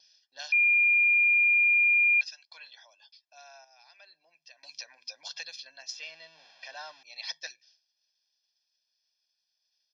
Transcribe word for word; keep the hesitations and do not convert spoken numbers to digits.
لا مثلا كل اللي حوله. آه عمل ممتع ممتع ممتع مختلف لأنه سينن وكلام يعني حتى ال...